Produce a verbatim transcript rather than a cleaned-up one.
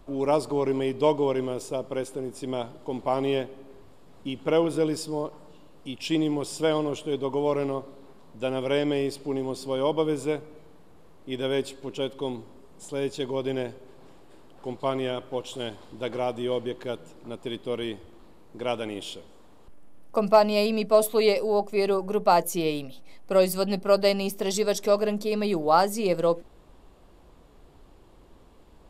u razgovorima i dogovorima sa predstavnicima kompanije i preuzeli smo i činimo sve ono što je dogovoreno da na vreme ispunimo svoje obaveze i da već početkom sledeće godine kompanija počne da gradi objekat na teritoriji grada Niša. Kompanija I M I posluje u okviru grupacije I M I. Proizvodne prodajne istraživačke ogranke imaju u Aziji, Evropi